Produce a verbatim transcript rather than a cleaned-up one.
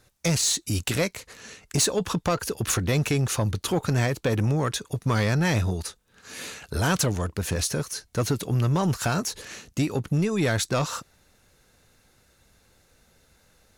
S Y is opgepakt op verdenking van betrokkenheid bij de moord op Marja Nijholt. Later wordt bevestigd dat het om de man gaat die op nieuwjaarsdag